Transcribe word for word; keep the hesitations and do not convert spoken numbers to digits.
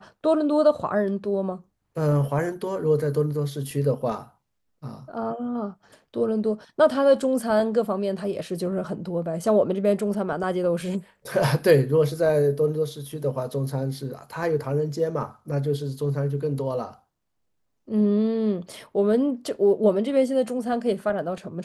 多伦多的华人多吗？嗯，华人多，如果在多伦多市区的话，啊，啊，多伦多，那它的中餐各方面它也是就是很多呗，像我们这边中餐满大街都是。对，如果是在多伦多市区的话，中餐是它还有唐人街嘛，那就是中餐就更多了。嗯，我们这我我们这边现在中餐可以发展到什么